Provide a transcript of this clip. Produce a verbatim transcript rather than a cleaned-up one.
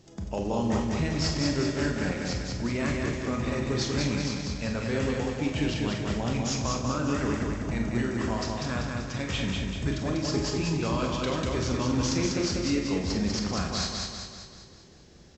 Along with ten standard airbags, reactive front headless reins, and available features like blind spot monitoring and rear cross-path detection, the twenty sixteen Dodge Dart is among the safest vehicles in its class.